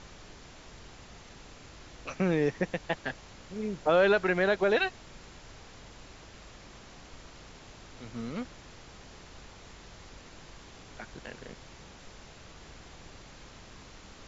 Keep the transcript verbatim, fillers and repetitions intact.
A ver, la primera, ¿cuál era? Ujú. Ah, la-